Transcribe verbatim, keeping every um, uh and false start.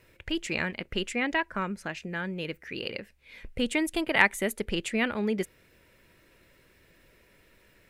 Patreon at patreon.com slash non-native creative. Patrons can get access to Patreon-only